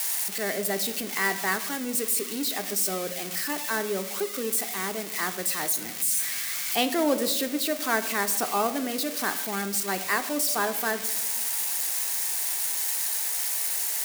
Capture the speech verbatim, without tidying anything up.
is that you can add background music to each episode and cut audio quickly to add in advertisements. Anchor will distribute your podcast to all the major platforms like Apple, Spotify,